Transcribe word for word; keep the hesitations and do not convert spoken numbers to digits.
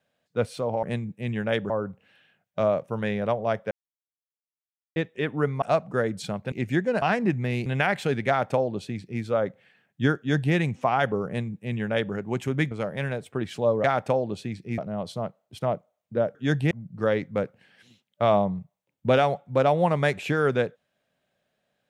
That's so hard in, in your neighborhood uh, for me. I don't like that. It, it rem- upgrades something. If you're going to, reminded me, and actually the guy told us, he's, he's like, you're, you're getting fiber in, in your neighborhood, which would be because our internet's pretty slow. Right? The guy told us he's, he's now it's not, it's not that you're getting great, but, um, but I, but I want to make sure that